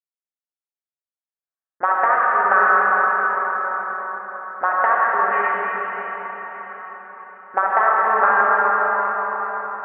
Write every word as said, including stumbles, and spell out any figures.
また来ます。また来ます。また来ます。